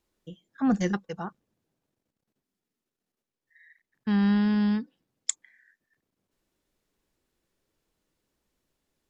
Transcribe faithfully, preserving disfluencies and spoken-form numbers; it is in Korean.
한번 대답해봐. 음,